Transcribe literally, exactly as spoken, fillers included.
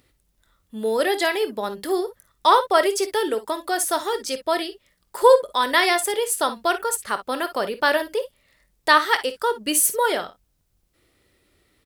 ମୋର ଜଣେ ବନ୍ଧୁ ଅପରିଚିତ ଲୋକଙ୍କ ସହ ଯେପରି ଖୁବ୍ ଅନାୟାସରେ ସମ୍ପର୍କ ସ୍ଥାପନ କରିପାରନ୍ତି, ତାହା ଏକ ବିସ୍ମୟ।